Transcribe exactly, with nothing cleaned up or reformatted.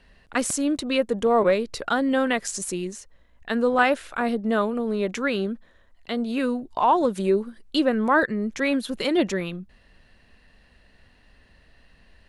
I seemed to be at the doorway to unknown ecstasies, and the life I had known only a dream, and you, all of you, even Martin, dreams within a dream.